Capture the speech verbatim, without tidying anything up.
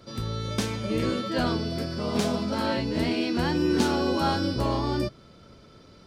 You don't recall my name and no one born